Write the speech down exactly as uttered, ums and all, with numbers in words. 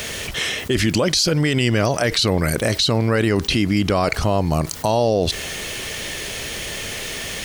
If you'd like to send me an email, x zone at x zone radio t v dot com on all